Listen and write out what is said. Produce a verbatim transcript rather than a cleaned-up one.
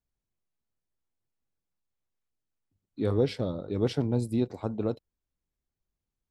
يا باشا يا باشا، الناس ديت لحد دلوقتي